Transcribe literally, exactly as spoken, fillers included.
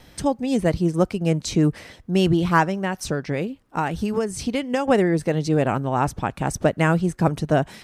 told me is that he's looking into maybe having that surgery. Uh, he was he didn't know whether he was going to do it on the last podcast, but now he's come to the